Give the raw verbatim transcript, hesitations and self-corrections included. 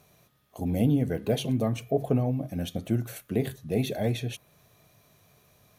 Roemenië werd desondanks opgenomen en is natuurlijk verplicht deze eisen...